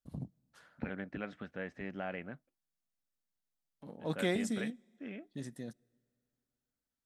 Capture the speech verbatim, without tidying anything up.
Realmente la respuesta de este es la arena. O- Ok, Está sí. siempre. Sí. Sí, sí tienes.